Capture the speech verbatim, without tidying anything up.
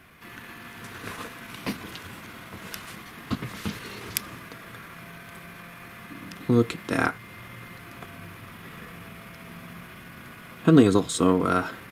Look at that. Henley is also uh,